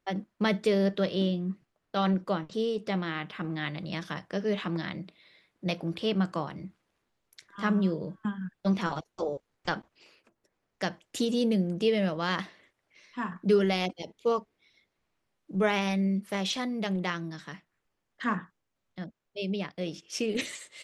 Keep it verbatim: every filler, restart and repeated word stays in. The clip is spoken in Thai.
มามาเจอตัวเองตอนก่อนที่จะมาทำงานอันเนี้ยค่ะก็คือทำงานในกรุงเทพมาก่อนอ๋อทำอยู่ตรงแถวอโศกกับกับที่ที่หนึ่งที่เป็นแบบว่าค่ะดูแลแบบพวกแบรนด์แฟชั่นดังๆอะค่ะค่ะเออไม่ไม่อยากเอ่ยชื่อ